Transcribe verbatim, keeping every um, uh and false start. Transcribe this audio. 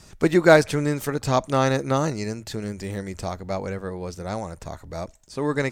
But you guys tuned in for the top nine at nine. You didn't tune in to hear me talk about whatever it was that I want to talk about. So we're going to